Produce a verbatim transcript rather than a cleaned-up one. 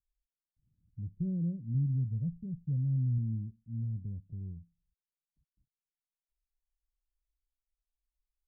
Mũcere nĩ irio njega cia ciana nini na andũ akũrũ.